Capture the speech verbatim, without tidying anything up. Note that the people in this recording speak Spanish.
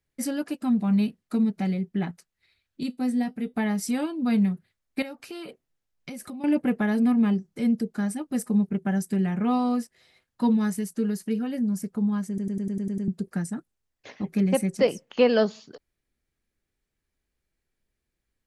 Eso es lo que compone como tal el plato. Y pues la preparación, bueno, creo que es como lo preparas normal en tu casa, pues como preparas tú el arroz, cómo haces tú los frijoles, no sé cómo haces en tu casa o qué Que, les te- echas. que los